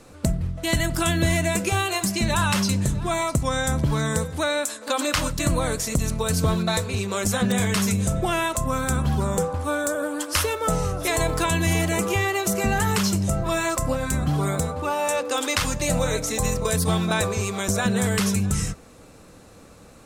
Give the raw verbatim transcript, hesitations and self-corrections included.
Yeah, them call me the girl, them still archie. Work, work, work, work. Come me put in work. See these boys one by me, more than dirty. Work, work, work, work. Yeah, them call me the girl, them still archie. Work, work, work, work. Come me put in work. See these boys one by me, more than dirty.